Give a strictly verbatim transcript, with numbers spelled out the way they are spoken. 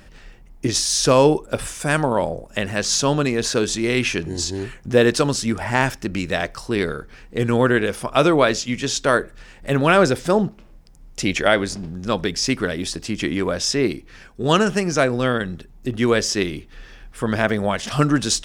is so ephemeral and has so many associations mm-hmm. that it's almost you have to be that clear in order to, otherwise you just start. And when I was a film teacher, I was no big secret, I used to teach at U S C. One of the things I learned at U S C from having watched hundreds of